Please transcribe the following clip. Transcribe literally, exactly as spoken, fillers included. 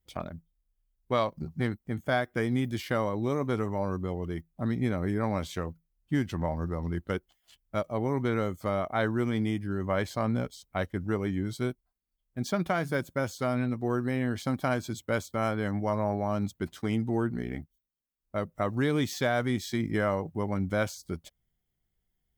time. Well, in, in fact, they need to show a little bit of vulnerability. I mean, you know, you don't want to show huge vulnerability, but a, a little bit of, uh, I really need your advice on this. I could really use it. And sometimes that's best done in the board meeting, or sometimes it's best done in one-on-ones between board meetings. A, a really savvy C E O will invest the